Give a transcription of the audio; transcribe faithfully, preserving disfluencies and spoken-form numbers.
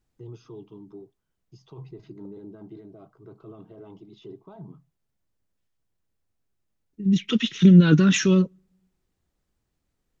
demiş olduğum bu distopya filmlerinden birinde aklında kalan herhangi bir içerik var mı? Distopik filmlerden şu an